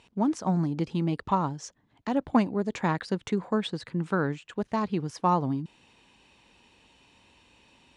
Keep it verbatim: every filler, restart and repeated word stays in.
Once only did he make pause, at a point where the tracks of two horses converged with that he was following.